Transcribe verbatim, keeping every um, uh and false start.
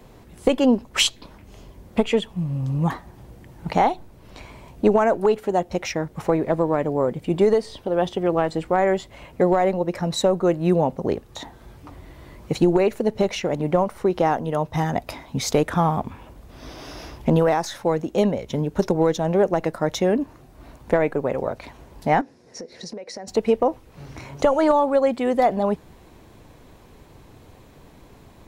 thinking whoosh, pictures, okay? You want to wait for that picture before you ever write a word. If you do this for the rest of your lives as writers, your writing will become so good you won't believe it. If you wait for the picture and you don't freak out and you don't panic, you stay calm, and you ask for the image and you put the words under it like a cartoon, very good way to work. Yeah? Does it just make sense to people? Mm-hmm. Don't we all really do that? And then we